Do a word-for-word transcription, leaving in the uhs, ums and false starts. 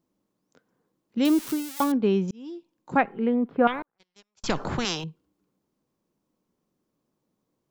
Lim Kwee Wong Daisy, Quek Ling Kiong, and Lim Seok Hui.